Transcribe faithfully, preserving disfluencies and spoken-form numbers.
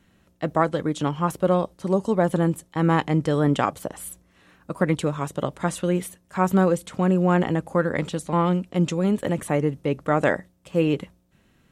At Bartlett Regional Hospital to local residents Emma and Dylan Jobsis. According to a hospital press release, Cosmo is twenty-one and a quarter inches long and joins an excited big brother, Cade.